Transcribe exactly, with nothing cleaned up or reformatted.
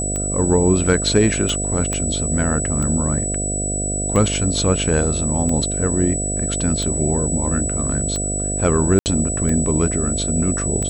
arose vexatious questions of maritime right. Questions such as, in almost every extensive war of modern times, have arisen between belligerents and neutrals,